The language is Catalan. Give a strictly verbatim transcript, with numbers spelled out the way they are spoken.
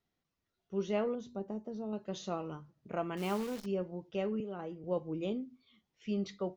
Poseu les patates a la cassola, remeneu-les i aboqueu-hi l'aigua bullent fins que ho